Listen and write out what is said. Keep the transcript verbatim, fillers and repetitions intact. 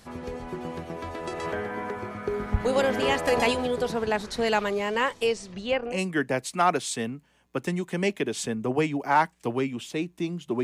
Muy buenos días, treinta y un minutos sobre las ocho de la mañana, es viernes. Anger that's not a sin, but then you can make it a sin. The way you act, the way you say things, the way